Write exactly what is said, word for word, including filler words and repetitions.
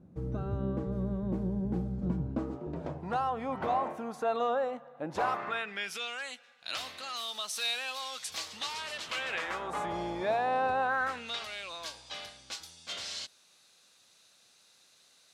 Now you've gone through Saint Louis and Joplin, Missouri, and Oklahoma City looks mighty pretty. You'll see Amarillo.